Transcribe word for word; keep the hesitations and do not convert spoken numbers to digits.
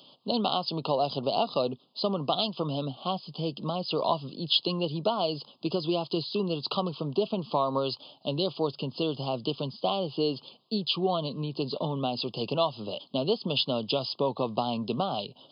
Then ma'aser mikol echad ve'echad, someone buying from him has to take meiser off of each thing that he buys, because we have to assume that it's coming from different farmers, and therefore it's considered to have different statuses. Each one needs its own meiser taken off of it. Now this Mishnah just spoke of buying demai.